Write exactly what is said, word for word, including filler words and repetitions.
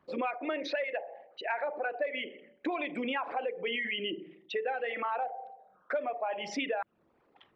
ځواکمن شی ده چې هغه پرته وي ټولې دنیا خلک به یې ویني چې دا د امارت کومه پالیسي ده